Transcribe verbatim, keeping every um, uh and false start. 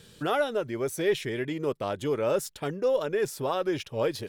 ઉનાળાના દિવસે શેરડીનો તાજો રસ ઠંડો અને સ્વાદિષ્ટ હોય છે.